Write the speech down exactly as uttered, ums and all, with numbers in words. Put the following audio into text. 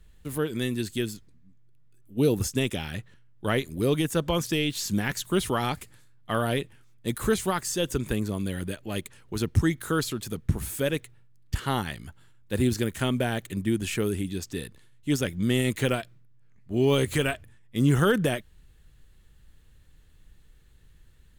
and then just gives Will the snake eye, right? Will gets up on stage, smacks Chris Rock, all right? And Chris Rock said some things on there that like was a precursor to the prophetic time that he was going to come back and do the show that he just did. He was like, man, could I, boy, could I, and you heard that.